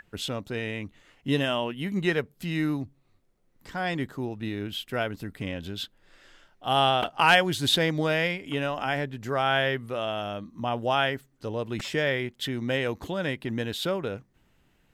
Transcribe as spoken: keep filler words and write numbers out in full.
or something, you know, you can get a few kind of cool views driving through Kansas. Uh, I was the same way. You know, I had to drive uh, my wife, the lovely Shay, to Mayo Clinic in Minnesota